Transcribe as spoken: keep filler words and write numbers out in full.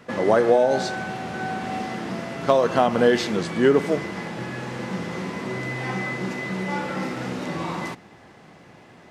The white walls. Color combination is beautiful.